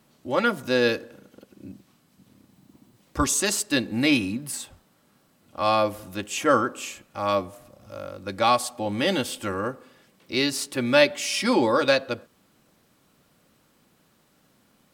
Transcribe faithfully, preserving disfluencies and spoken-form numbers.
One of the persistent needs of the church, of uh, the gospel minister, is to make sure that the